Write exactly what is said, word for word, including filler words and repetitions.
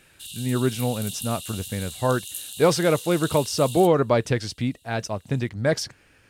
than the original, and it's not for the faint of heart. They also got a flavor called Sabor by Texas Pete. Adds authentic Mexican